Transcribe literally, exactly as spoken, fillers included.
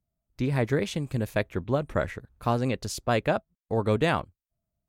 Dehydration can affect your blood pressure, causing it to spike up or go down.